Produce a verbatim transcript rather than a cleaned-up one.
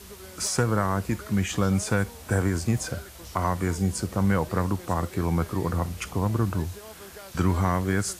se vrátit k myšlence té věznice. A věznice tam je opravdu pár kilometrů od Havlíčkova Brodu. Druhá věc,